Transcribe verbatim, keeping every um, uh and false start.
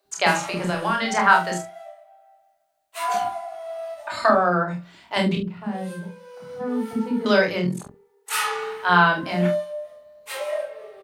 guest because I wanted to have this her and because her particular in um and